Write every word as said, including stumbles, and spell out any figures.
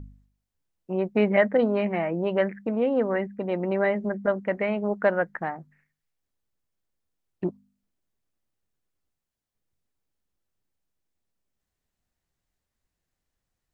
ये चीज है तो ये है, ये गर्ल्स के लिए, ये बॉयज के लिए, मिनिमाइज मतलब कहते हैं वो कर रखा है।